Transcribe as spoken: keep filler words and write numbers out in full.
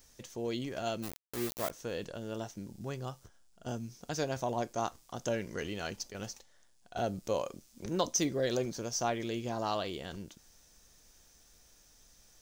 for you. Um, he's right-footed as a left winger. Um, I don't know if I like that. I don't really know, to be honest. Um, but not too great links with the Saudi League, Al Ahly, and